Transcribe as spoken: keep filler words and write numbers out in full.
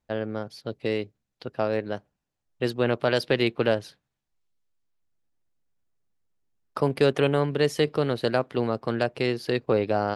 Armas, ok, toca verla. Es bueno para las películas. ¿Con qué otro nombre se conoce la pluma con la que se juega